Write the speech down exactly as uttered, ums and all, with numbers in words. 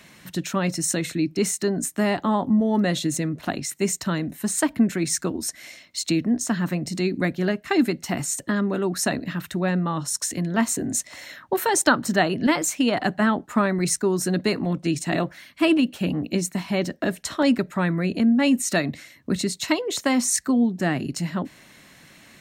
To try to socially distance, there are more measures in place, this time for secondary schools. Students are having to do regular COVID tests and will also have to wear masks in lessons. Well, first up today, let's hear about primary schools in a bit more detail. Hayley King is the head of Tiger Primary in Maidstone, which has changed their school day to help.